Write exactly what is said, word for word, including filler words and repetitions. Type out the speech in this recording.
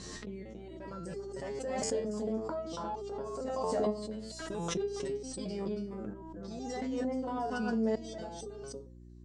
Wenn man sich selbst im Sinn anschaut, das ist ja auch nicht wirklich Ideologie dahinter, sondern Menschen dazu